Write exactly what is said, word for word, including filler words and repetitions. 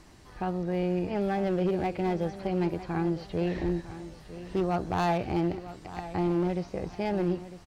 Probably in London, but he didn't recognize I was playing my guitar on the street, and he walked by, and I noticed it was him, and he